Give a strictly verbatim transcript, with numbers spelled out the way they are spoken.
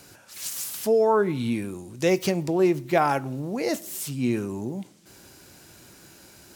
for you. They can believe God with you